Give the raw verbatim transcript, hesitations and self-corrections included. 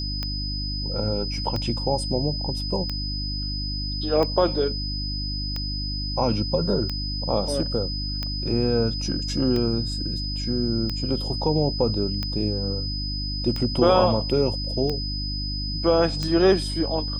Euh, tu pratiques quoi en ce moment comme sport? Je dirais pas de... Ah, du paddle. Ah, Ouais. super. Et euh, tu, tu, euh, c'est- tu, tu le trouves comment au paddle? T'es euh, t'es plutôt Ben, amateur, pro? ben, je dirais je suis entre